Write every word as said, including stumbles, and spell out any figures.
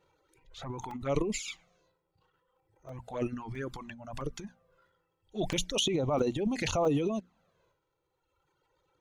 Salvo con Garrus, al cual no veo por ninguna parte. Uh, que esto sigue, vale. Yo me quejaba, yo